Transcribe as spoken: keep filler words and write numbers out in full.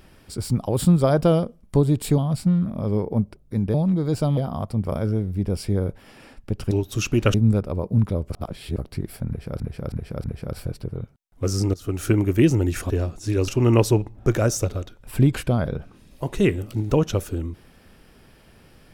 Es ist ein Außenseiterposition, also und in der gewisser Art und Weise, wie das hier betrieben so wird, aber unglaublich aktiv, finde ich, als nicht, als nicht, als nicht als Festival. Was ist denn das für ein Film gewesen, wenn ich frage, der Sie das Stunde noch so begeistert hat? Flieg steil. Okay, ein deutscher Film.